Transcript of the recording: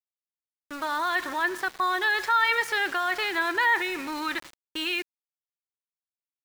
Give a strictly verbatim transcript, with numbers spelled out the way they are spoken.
But once upon a time Sir got in a merry mood. He